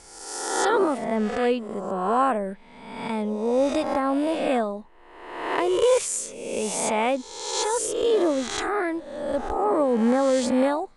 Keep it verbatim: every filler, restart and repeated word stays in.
Some of them played with the water and rolled it down the hill. And this, they said, shall speedily turn the poor old miller's mill